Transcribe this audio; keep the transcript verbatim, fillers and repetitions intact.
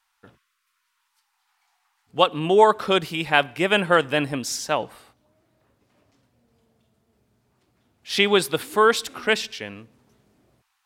What more could he have given her than himself? She was the first Christian